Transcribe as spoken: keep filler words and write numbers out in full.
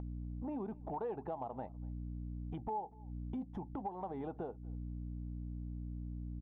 നീ ഒരു കുട എടുക്കാൻ മറന്നേ. ഇപ്പോ ഈ ചുട്ടുപൊള്ളണ വെയിലത്ത്